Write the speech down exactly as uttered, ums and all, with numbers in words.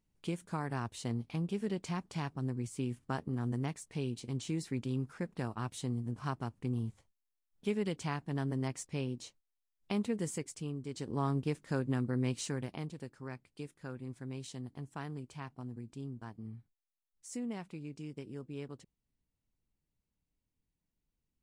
gift card option and give it a tap tap on the receive button on the next page and choose redeem crypto option in the pop-up beneath. Give it a tap and on the next page, enter the sixteen digit long gift code number. Make sure to enter the correct gift code information and finally tap on the redeem button. Soon after you do that, you'll be able to